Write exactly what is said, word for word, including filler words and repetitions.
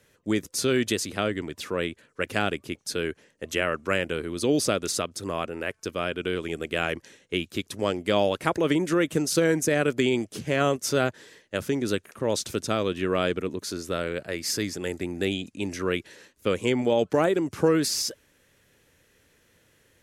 with two, Jesse Hogan with three, Riccardi kicked two, and Jared Brander, who was also the sub tonight and activated early in the game, he kicked one goal. A couple of injury concerns out of the encounter. Our fingers are crossed for Taylor Duray, but it looks as though a season-ending knee injury for him, while Braden Preuss